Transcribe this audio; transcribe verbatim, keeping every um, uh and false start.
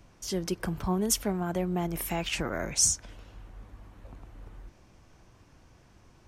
of the components from other manufacturers.